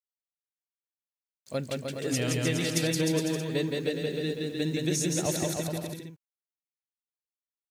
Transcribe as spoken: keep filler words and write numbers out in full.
Und, und, und es ist ja, ja nicht, wenn, du, wenn, wenn, wenn, wenn, wenn die Wissen auf, auf, auf, auf